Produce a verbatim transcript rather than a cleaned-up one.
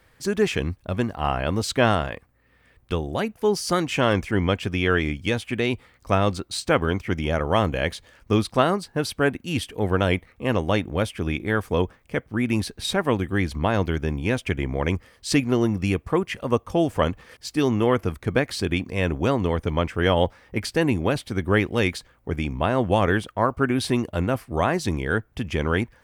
edition of An Eye on the Sky. Delightful sunshine through much of the area yesterday, clouds stubborn through the Adirondacks. Those clouds have spread east overnight, and a light westerly airflow kept readings several degrees milder than yesterday morning, signaling the approach of a cold front still north of Quebec City and well north of Montreal, extending west to the Great Lakes, where the mild waters are producing enough rising air to generate